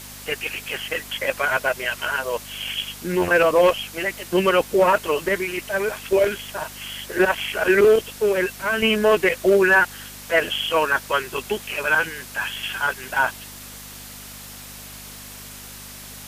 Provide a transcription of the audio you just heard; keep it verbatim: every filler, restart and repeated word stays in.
Usted tiene que ser chevada, mi amado. Número dos, mire que número cuatro, debilitar la fuerza, la salud o el ánimo de una persona. Cuando tú quebrantas, anda,